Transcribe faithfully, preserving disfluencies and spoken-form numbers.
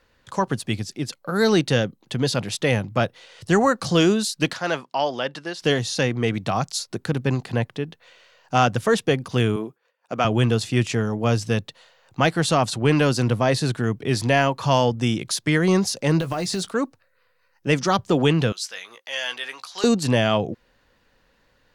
corporate speak, it's it's early to to misunderstand, but there were clues that kind of all led to this. There's, say, maybe dots that could have been connected. Uh, the first big clue about Windows' future was that Microsoft's Windows and Devices group is now called the Experience and Devices group. They've dropped the Windows thing, and it includes now